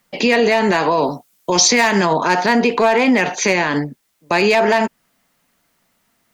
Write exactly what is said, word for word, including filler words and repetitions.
Ekialdean dago, Ozeano Atlantikoaren ertzean, Bahia Blanca ibaiaren ertzean.